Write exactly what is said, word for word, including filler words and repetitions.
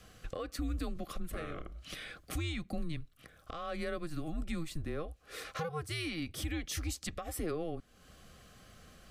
어, 좋은 정보 감사해요. 구이육공님. 아, 이 할아버지 너무 귀여우신데요. 할아버지 길을 죽이시지 마세요.